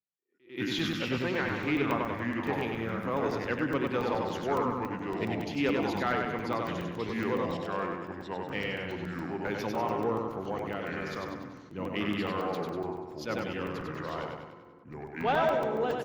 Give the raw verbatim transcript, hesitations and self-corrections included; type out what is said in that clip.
it's just the thing I hate about the taking the N F L is everybody does all this work, and you tee up this guy who comes out and just puts his foot up, and it's a lot of work for one guy to mess up, you know, eighty yards or seventy yards of a drive. Well, let's